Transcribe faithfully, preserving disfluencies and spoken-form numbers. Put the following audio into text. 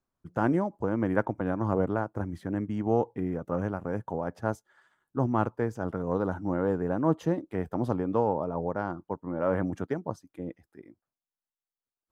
simultáneo, pueden venir a acompañarnos a ver la transmisión en vivo eh, a través de las redes Covachas los martes alrededor de las nueve de la noche, que estamos saliendo a la hora por primera vez en mucho tiempo, así que este,